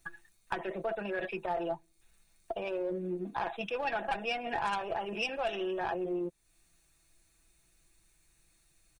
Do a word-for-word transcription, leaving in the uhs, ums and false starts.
al presupuesto universitario. Eh, así que bueno, también adhiriendo al, al